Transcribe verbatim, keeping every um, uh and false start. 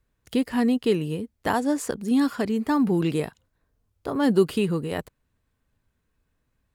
کہ کھانے کے لیے تازہ سبزیاں خریدنا بھول گیا تو میں دکھی ہو گیا تھا۔